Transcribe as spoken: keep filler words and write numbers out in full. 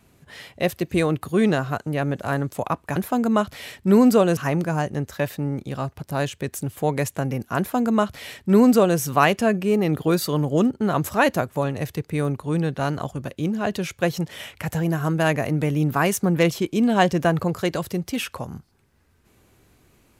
F D P und Grüne hatten ja mit einem Vorab Anfang gemacht. Nun soll es heimgehaltenen Treffen ihrer Parteispitzen vorgestern den Anfang gemacht. Nun soll es weitergehen in größeren Runden. Am Freitag wollen F D P und Grüne dann auch über Inhalte sprechen. Katharina Hamburger in Berlin, weiß man, welche Inhalte dann konkret auf den Tisch kommen?